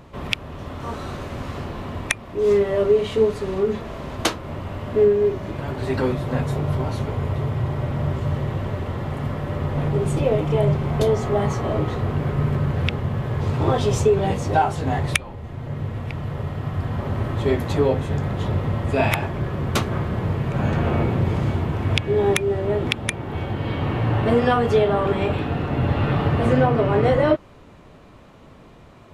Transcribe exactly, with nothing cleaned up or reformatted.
Yeah, there'll be a shorter one. Mm. How does it go into next one to Asfield? You can see where it goes. It goes to Asfield. I can't actually see Westfield. That's the next stop. So we have two options. There. No, no, no. There's another J L R, mate. There's another one. No,